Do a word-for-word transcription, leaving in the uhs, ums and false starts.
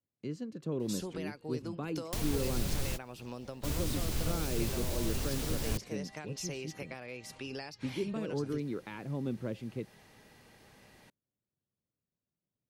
isn't a total mystery. With Byte Nos alegramos un montón por vosotros, que descanséis, que carguéis pilas. Begin by ordering your at-home impression kit